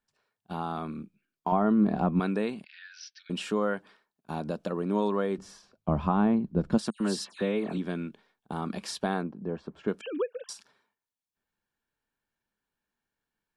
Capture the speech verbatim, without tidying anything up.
um, arm of Monday is to ensure uh, that the renewal rates are high, that customers stay and even um, expand their subscription with us.